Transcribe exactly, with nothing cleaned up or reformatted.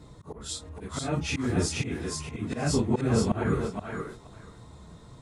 The crowd cheered as dazzled with admirers.